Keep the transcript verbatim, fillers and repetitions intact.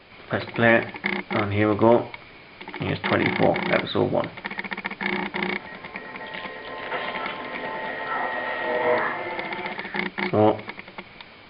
Press play, and here we go. Here's twenty-four, episode one. So